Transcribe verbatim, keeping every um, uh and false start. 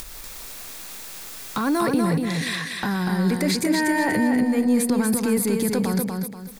Ano, ano, jinak. Litevština není slovanský jazyk, je to baltský.